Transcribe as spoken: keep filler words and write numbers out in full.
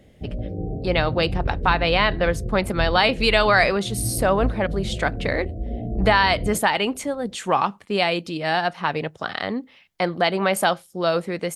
you know, wake up at five a.m. There was points in my life, you know, where it was just so incredibly structured that deciding to like, drop the idea of having a plan and letting myself flow through this